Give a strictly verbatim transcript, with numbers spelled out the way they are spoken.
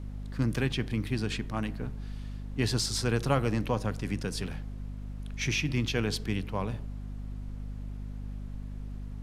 când trece prin criză și panică, este să se retragă din toate activitățile și și din cele spirituale.